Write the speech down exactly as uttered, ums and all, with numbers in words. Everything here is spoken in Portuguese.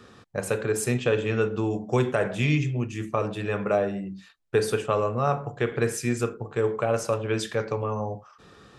essa crescente agenda do coitadismo, de, fala- de lembrar aí pessoas falando, ah, porque precisa, porque o cara só às vezes quer tomar um,